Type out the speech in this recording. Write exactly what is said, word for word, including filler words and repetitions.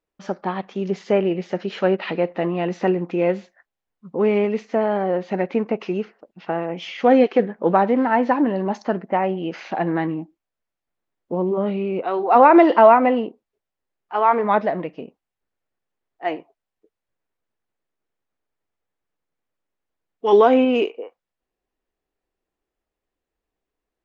الدراسة بتاعتي لسه لي لسه في شوية حاجات تانية، لسه الامتياز ولسه سنتين تكليف، فشوية كده، وبعدين عايزة أعمل الماستر بتاعي في ألمانيا. والله أو أو أعمل أو أعمل أو أعمل معادلة أمريكية. أيوه. والله